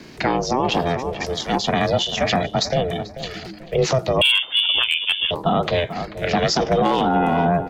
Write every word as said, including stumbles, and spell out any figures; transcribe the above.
quinze ans, j'avais, je me souviens sur les réseaux sociaux, j'avais posté une, une photo. Ok, j'avais simplement euh,